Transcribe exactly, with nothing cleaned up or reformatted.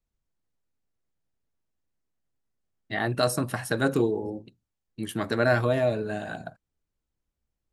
يعني انت اصلا في حسابات ومش معتبرها هوايه ولا؟